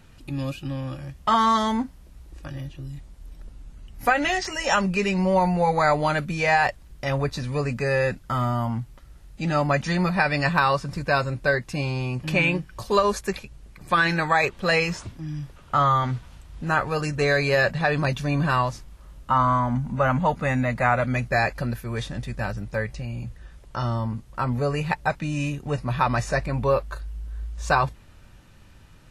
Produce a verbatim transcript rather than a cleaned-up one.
Emotional or um financially? Financially, I'm getting more and more where I want to be at, and which is really good. Um, you know, my dream of having a house in two thousand thirteen mm-hmm. came close to finding the right place. Mm-hmm. Um, not really there yet, having my dream house. Um, but I'm hoping that God will make that come to fruition in two thousand thirteen. Um, I'm really happy with my, how my second book, South